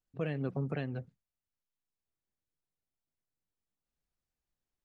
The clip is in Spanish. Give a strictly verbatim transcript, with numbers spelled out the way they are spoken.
Comprendo, comprendo.